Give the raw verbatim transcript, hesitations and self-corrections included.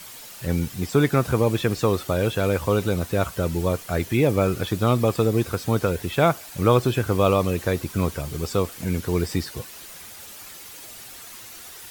הם ניסו לקנות חברה בשם SourceFire, שהיה לה יכולת לנתח תעבורת איי פי, אבל השלטונות בארצות הברית חסמו את הרכישה, הם לא רצו שחברה לא אמריקאית תקנו אותה, ובסוף הם נמכרו לסיסקו.